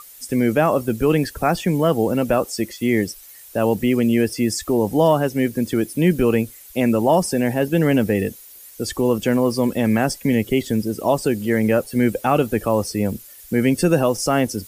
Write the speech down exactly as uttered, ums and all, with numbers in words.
is to move out of the building's classroom level in about six years. That will be when U S C's School of Law has moved into its new building and the Law Center has been renovated. The School of Journalism and Mass Communications is also gearing up to move out of the Coliseum, moving to the Health Sciences